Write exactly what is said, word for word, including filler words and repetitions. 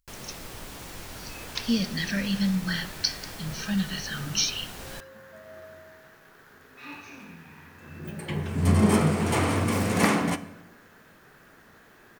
He had never even wept in front of his own sheep.